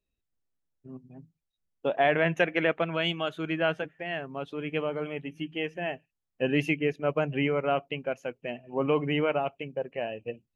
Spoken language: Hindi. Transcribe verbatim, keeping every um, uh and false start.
हम्म। तो एडवेंचर के लिए अपन वहीं मसूरी जा सकते हैं, मसूरी के बगल में ऋषिकेश है। ऋषिकेश में अपन रिवर राफ्टिंग कर सकते हैं, वो लोग रिवर राफ्टिंग करके आए थे।